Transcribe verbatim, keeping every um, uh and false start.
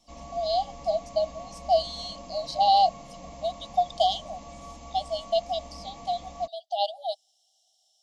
não é tanto da música e eu já eu me contenho, mas ainda acabo soltando um comentário antes.